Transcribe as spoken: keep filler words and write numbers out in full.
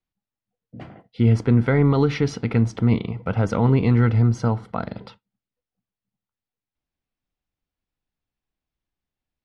He has been very malicious against me, but has only injured himself by it.